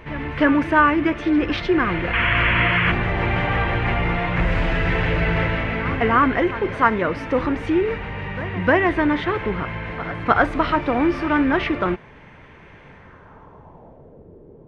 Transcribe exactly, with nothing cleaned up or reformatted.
كمساعدة اجتماعية. العام ألف وتسعمائة وستة وخمسين برز نشاطها فأصبحت عنصرا نشطا